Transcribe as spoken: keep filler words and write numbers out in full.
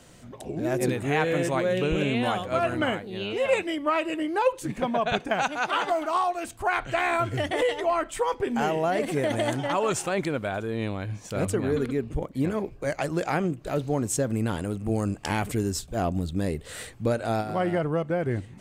That's and it happens like boom, like overnight. You, know? You didn't even write any notes and come up with that. I wrote all this crap down, and here you are trumping me. I like it, man. I was thinking about it anyway. So, That's a yeah. really good point. You know, I, I'm I was born in seventy-nine. I was born after this album was made. But uh, why you got to rub that in?